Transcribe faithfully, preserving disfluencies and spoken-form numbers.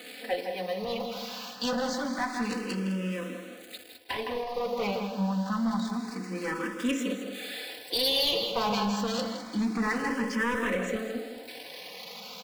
California el mío, y resulta que eh, hay un hotel muy famoso que se llama Kisses, y parece, literal, la fachada parece